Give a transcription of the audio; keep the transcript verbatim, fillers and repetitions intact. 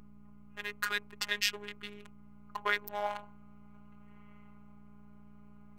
and it could potentially be quite long.